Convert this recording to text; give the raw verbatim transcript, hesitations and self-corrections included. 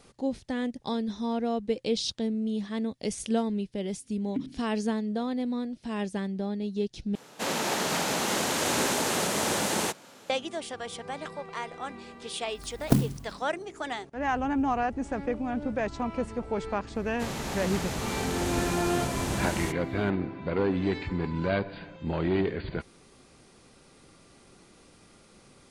گفتند آنها را به عشق میهن و اسلام می‌فرستیم و فرزندانمان فرزندان یک م... اگه داشته باشه. بله خب الان که شهید شده افتخار میکنن. ولی الان هم ناراحت نیستم، فکر میکنم تو بچه‌ام کسی که خوشبخت شده شهیده. حقیقتاً برای یک ملت مایه افتخار